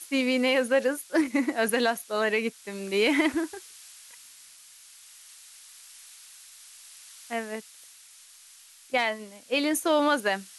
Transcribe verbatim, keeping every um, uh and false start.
C V'ne yazarız özel hastalara gittim diye. Evet. Yani elin soğumaz hem.